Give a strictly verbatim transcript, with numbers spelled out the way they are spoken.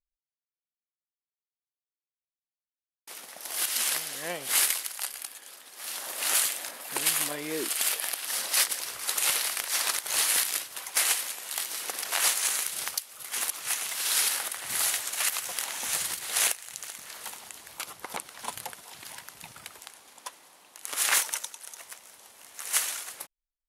Alright. There's my yoke.